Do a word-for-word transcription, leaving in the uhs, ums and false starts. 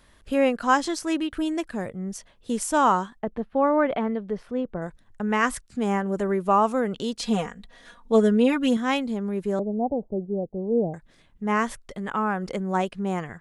Peering cautiously between the curtains, he saw, at the forward end of the sleeper, a masked man with a revolver in each hand, while the mirror behind him revealed another figure at the rear, masked and armed in like manner.